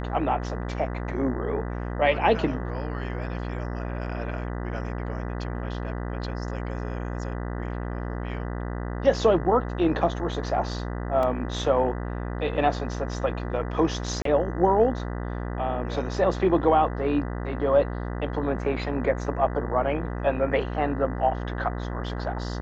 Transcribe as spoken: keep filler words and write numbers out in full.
I'm not some tech guru, right? What I can. What role were you in, if you don't mind? I don't, we don't need to go into too much depth, but just like as a as a brief overview. Yeah, so I worked in customer success. Um, so in essence, that's like the post-sale world. Um, yeah. So the salespeople go out, they they do it. Implementation gets them up and running, and then they hand them off to customer success.